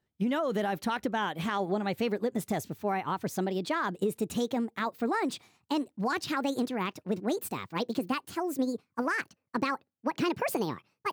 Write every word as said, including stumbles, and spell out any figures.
You know that I've talked about how one of my favorite litmus tests before I offer somebody a job is to take them out for lunch and watch how they interact with waitstaff, right? Because that tells me a lot about what kind of person they are. But